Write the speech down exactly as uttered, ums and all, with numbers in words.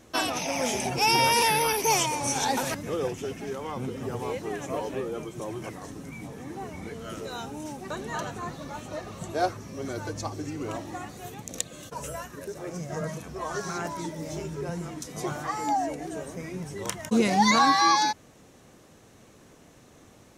Ja, men uh, den tager vi lige med op. Ja,